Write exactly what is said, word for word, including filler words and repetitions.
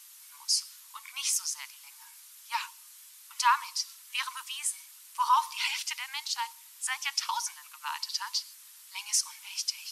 muss und nicht so sehr die Länge. Ja, und damit wäre bewiesen, worauf die Hälfte der Menschheit seit Jahrtausenden gewartet hat. Länge ist unwichtig.